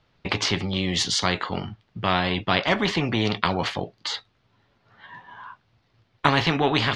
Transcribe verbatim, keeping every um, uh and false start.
negative news cycle by by everything being our fault. And I think what we have